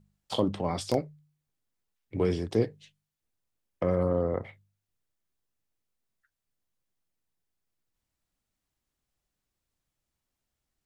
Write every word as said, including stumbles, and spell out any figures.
casseroles pour l'instant, où elles étaient. Euh,